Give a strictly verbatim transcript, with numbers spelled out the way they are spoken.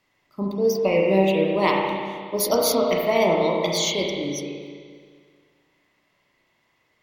composed by Roger Webb, was also available as sheet music.